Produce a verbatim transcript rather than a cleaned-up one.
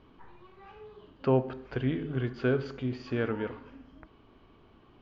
топ три грицевский сервер